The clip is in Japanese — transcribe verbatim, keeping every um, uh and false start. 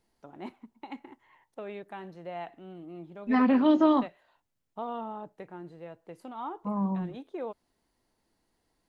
とかねそういう感じで、うんうん、広げるなる感ほじにしど。て、あーって感じでやって、そのアーティ、あのあ息を